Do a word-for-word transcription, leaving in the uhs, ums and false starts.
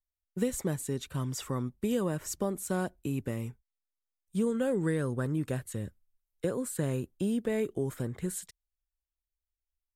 This message comes from B O F sponsor eBay. You'll know real when you get it. It'll say eBay Authenticity.